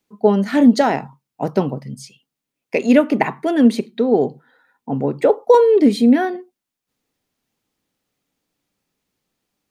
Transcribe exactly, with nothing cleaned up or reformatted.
무조건 살은 쪄요, 어떤 거든지. 그러니까 이렇게 나쁜 음식도 어 뭐 쪼끔 드시면